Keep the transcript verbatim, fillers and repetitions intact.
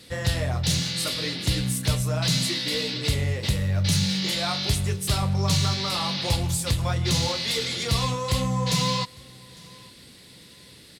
Запретит сказать тебе нет, и опустится плавно на пол все твое белье.